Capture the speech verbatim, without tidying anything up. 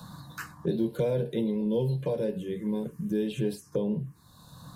Educar em um novo paradigma de gestão